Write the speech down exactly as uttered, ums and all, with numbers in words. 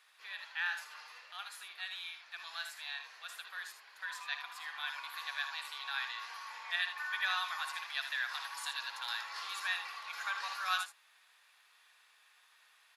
could ask, honestly, any M L S fan, what's the first person that comes to your mind when you think of Atlanta United? And Miguel Almiron's going to be up there one hundred percent of the time. He's been incredible for us.